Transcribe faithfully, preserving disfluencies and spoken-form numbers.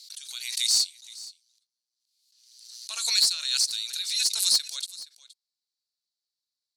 quarenta e cinco. Para começar esta entrevista, você pode